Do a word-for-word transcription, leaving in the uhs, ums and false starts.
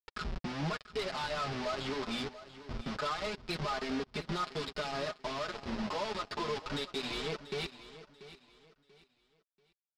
मठ से आया हुआ योगी गाय के बारे में कितना सोचता है और गौवध को रोकने के लिए एक